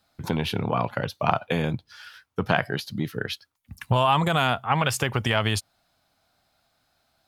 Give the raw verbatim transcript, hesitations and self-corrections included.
finish in a wild card spot and the Packers to be first. Well, I'm gonna I'm gonna stick with the obvious